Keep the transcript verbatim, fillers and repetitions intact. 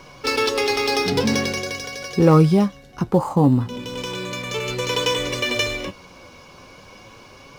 Λόγια από χώμα.